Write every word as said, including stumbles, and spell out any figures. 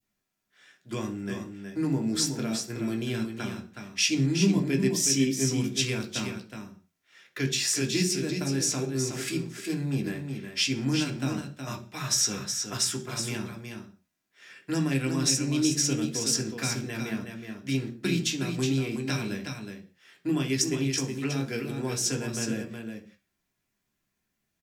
Doamne, nu mă mustra în mânia Ta și nu mă pedepsi în urgia Ta, căci săgețile Tale s-au înfipt în mine și mâna Ta apasă asupra mea. N-a mai rămas nimic sănătos în carnea mea din pricina mâniei Tale. Nu mai este nicio vlagă în oasele mele.